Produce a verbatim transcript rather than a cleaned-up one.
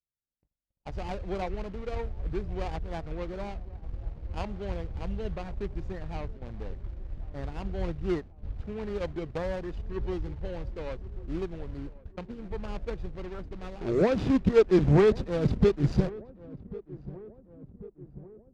I said, I, what I want to do though, this is where I think I can work it out. I'm going to, I'm going to buy a fifty cent house one day, and I'm going to get twenty of the baddest strippers and porn stars living with me, competing for my affection for the rest of my life. Once you get as rich as fifty cent.